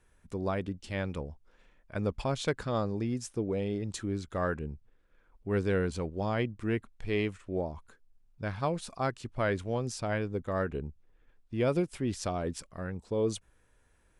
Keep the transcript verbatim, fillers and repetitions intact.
the lighted candle, and the Pasha Khan leads the way into his garden, where there is a wide brick-paved walk. The house occupies one side of the garden. The other three sides are enclosed